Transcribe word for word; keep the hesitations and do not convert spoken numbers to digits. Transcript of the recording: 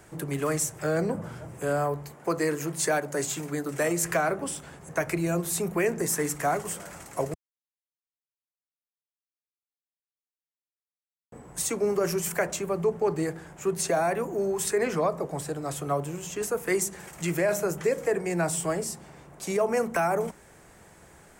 milhões ano, uh, o Poder Judiciário está extinguindo dez cargos e está criando cinquenta e seis cargos. Algum... Segundo a justificativa do Poder Judiciário, o C N J, o Conselho Nacional de Justiça, fez diversas determinações que aumentaram